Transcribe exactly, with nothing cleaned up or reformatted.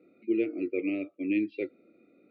alternadas con ELSA